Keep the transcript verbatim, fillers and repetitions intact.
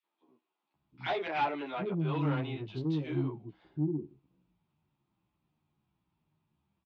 I even had them in like a builder. I needed just two.